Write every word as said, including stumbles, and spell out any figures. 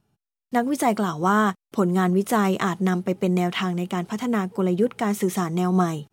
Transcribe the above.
นักวิจัยกล่าวว่าผลงานวิจัยอาจนำไปเป็นแนวทางในการพัฒนากลยุทธ์การสื่อสารแนวใหม่